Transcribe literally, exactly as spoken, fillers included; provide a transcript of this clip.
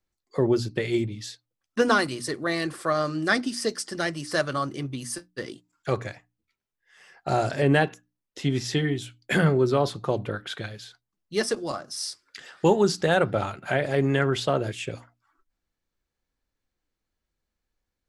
or was it the eighties? The nineties. It ran from ninety-six to ninety-seven on N B C. Okay. Uh, and that T V series was also called Dark Skies. Yes, it was. What was that about? I, I never saw that show.